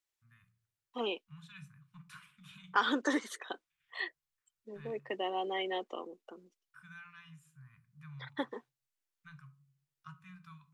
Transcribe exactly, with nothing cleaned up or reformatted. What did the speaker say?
はい。面白いですね、本当に。あ、本当ですか。すごいくだらないなとは思ったんです。くだらないですね。でもなんか当てると